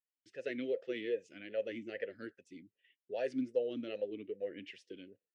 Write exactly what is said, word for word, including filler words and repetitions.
Because I know what Klay is, and I know that he's not gonna hurt the team. Wiseman's the one that I'm a little bit more interested in.